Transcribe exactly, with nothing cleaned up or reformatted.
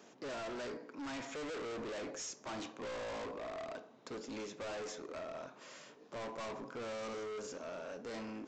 Yeah, like my favorite would be like SpongeBob, uh, Totally Spies, uh, Powerpuff Girls, uh, then